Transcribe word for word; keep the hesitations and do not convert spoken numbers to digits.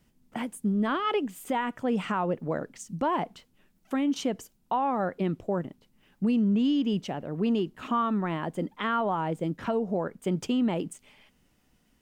That's not exactly how it works, but friendships are important. We need each other. We need comrades and allies and cohorts and teammates.